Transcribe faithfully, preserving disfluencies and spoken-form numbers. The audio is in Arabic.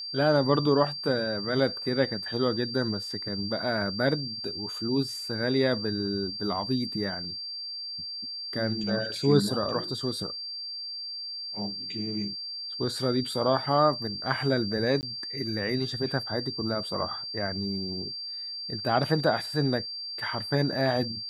لا انا برضو رحت بلد كده كانت حلوة جدا، بس كان بقى برد وفلوس غالية بال... بالعبيط يعني. كان انت رحت فين بقى سويسرا، رحت طيب؟ سويسرا. اوكي. سويسرا دي بصراحة من أحلى البلاد اللي عيني شافتها في حياتي كلها بصراحة يعني. أنت عارف أنت إحساس إنك حرفيا قاعد